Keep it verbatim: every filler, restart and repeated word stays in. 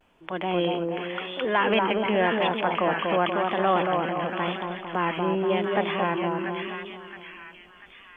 บ่ได้ละเว้นจักเทื่อก็ประกอบตัวตลอดไปบาดนี้ประธาน